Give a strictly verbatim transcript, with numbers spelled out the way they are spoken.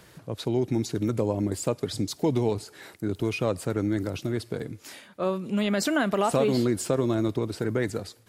Absolūti mums ir nedalāmais Satversmes kodols, līdz ar to šāda saruna vienkārši nav iespējama. Uh, nu, ja mēs runājam par Latvijas... Saruna līdz sarunai no to tas arī beidzās.